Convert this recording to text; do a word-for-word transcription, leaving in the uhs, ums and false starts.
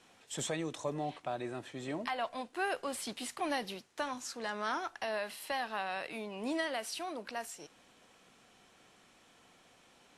Se soigner autrement que par les infusions? Alors on peut aussi, puisqu'on a du thym sous la main, euh, faire euh, une inhalation. Donc là c'est